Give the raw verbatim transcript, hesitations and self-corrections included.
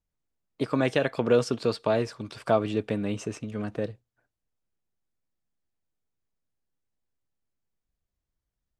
E como é que era a cobrança dos teus pais quando tu ficava de dependência, assim, de matéria?